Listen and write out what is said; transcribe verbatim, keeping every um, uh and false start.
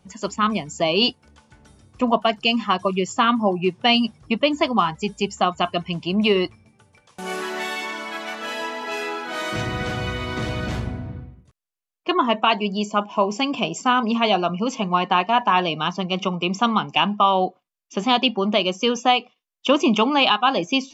七十三人死。中國北京下個月三號閱兵，閱兵式環節接受習近平檢閱。今日係八月二十號星期三，以下由林曉晴為大家帶嚟晚上嘅重點新聞簡報。首先有啲本地嘅消息，早前總理阿巴尼斯